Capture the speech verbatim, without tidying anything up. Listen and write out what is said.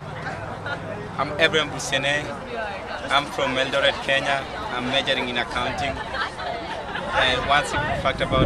I'm Ebrahim Busene. I'm from Eldoret, Kenya. I'm majoring in accounting. And one simple fact about